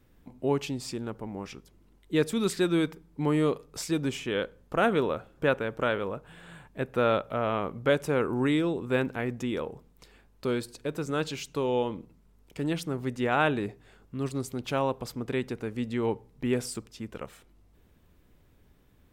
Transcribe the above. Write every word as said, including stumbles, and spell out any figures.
очень сильно поможет. И отсюда следует мое следующее правило, пятое правило, это uh, better real than ideal. То есть это значит, что, конечно, в идеале нужно сначала посмотреть это видео без субтитров.